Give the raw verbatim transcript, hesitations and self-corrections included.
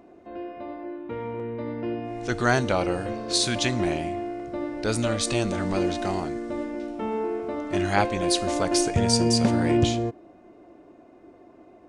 The granddaughter, Su Jingmei, doesn't understand that her mother is gone, and her happiness reflects the innocence of her age.